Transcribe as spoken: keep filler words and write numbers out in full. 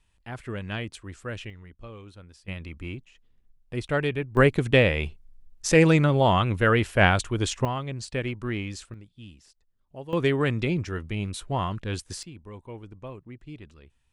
After a night's refreshing repose on the sandy beach, they started at break of day, sailing along very fast with a strong and steady breeze from the east, although they were in danger of being swamped as the sea broke over the boat repeatedly.